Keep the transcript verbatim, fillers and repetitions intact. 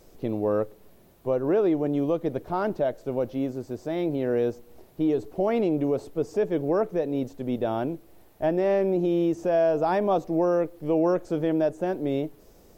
can work. But really, when you look at the context of what Jesus is saying here is, he is pointing to a specific work that needs to be done, and then he says, I must work the works of him that sent me,